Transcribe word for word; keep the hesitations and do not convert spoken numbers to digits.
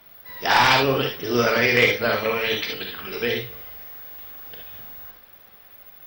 யாரும் இதுவரையிலே இந்த அரவணைப்பு இருக்கிறது.